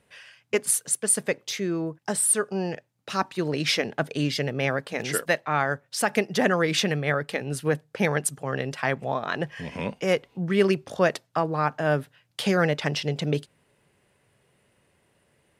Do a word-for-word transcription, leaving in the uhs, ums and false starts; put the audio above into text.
It's specific to a certain population of Asian Americans sure. that are second-generation Americans with parents born in Taiwan. Mm-hmm. It really put a lot of care and attention into making